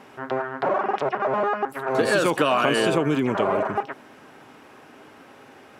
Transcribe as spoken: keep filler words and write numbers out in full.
Der ist geil. Kannst dich auch mit ihm unterhalten.